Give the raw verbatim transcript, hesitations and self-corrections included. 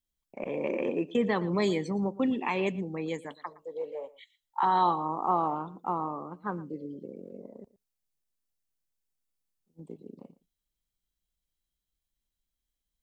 آآ كده مميز، هم كل الأعياد مميزة الحمد لله. آه، آه، آه، الحمد لله. الحمد لله.